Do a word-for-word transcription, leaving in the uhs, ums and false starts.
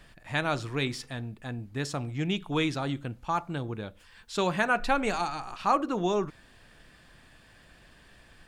Hannah's race, and, and there's some unique ways how you can partner with her. So Hannah, tell me, uh, how did the world